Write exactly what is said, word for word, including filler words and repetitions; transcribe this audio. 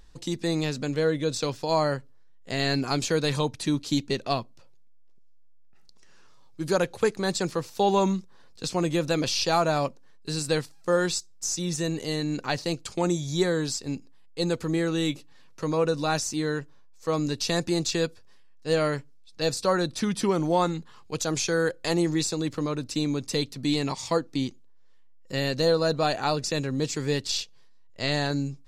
Keeping has been very good so far, and I'm sure they hope to keep it up. We've got a quick mention for Fulham. Just want to give them a shout-out. This is their first season in, I think, twenty years in, in the Premier League, promoted last year from the Championship. They are they have started two two and one, which I'm sure any recently promoted team would take to be in a heartbeat. Uh, they are led by Alexander Mitrovic, and